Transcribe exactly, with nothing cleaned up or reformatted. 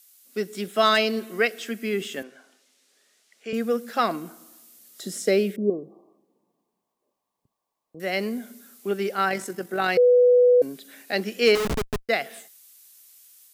with divine retribution. He will come to save you. Then will the eyes of the blind and the ears of the deaf